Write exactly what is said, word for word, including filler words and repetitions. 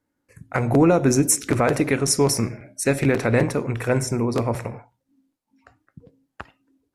Angola besitzt gewaltige Ressourcen, sehr viele Talente und grenzenlose Hoffnung.